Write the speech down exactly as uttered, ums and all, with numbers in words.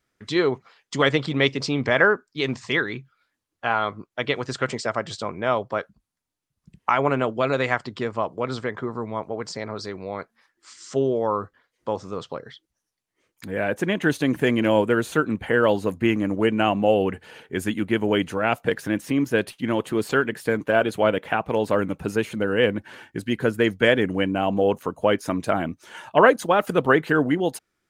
do. Do I think he'd make the team better? In theory. Um, again, with his coaching staff, I just don't know. But I want to know, what do they have to give up? What does Vancouver want? What would San Jose want for both of those players? Yeah, it's an interesting thing. You know, there's certain perils of being in win now mode is that you give away draft picks. And it seems that, you know, to a certain extent, that is why the Capitals are in the position they're in, is because they've been in win now mode for quite some time. All right, so after the break here, we will t-